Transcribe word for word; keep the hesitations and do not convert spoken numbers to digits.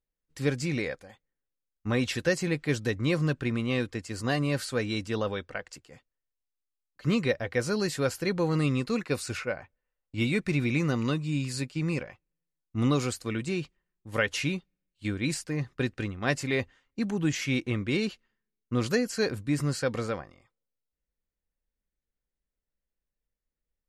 твердили это. Мои читатели каждодневно применяют эти знания в своей деловой практике. Книга оказалась востребованной не только в США, ее перевели на многие языки мира. Множество людей, врачи, юристы, предприниматели и будущие эм би эй нуждаются в бизнес-образовании.